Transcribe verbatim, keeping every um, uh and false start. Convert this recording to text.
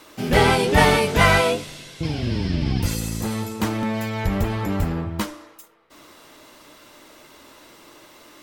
Nee, nee, nee.